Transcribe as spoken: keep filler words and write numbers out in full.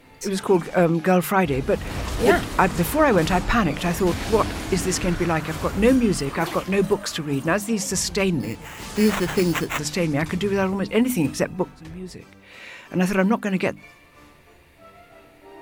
It was called um, Girl Friday, but yeah. it, I, before I went, I panicked. I thought, what is this going to be like? I've got no music, I've got no books to read. And as these sustain me, these are the things that sustain me. I could do without almost anything except books and music. And I thought, I'm not going to get